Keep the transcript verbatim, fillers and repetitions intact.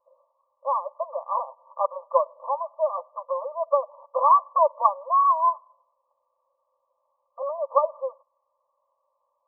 Well, I tell you, I, I believe God's promised it. I still believe it, but, but I'm not one now. In many places,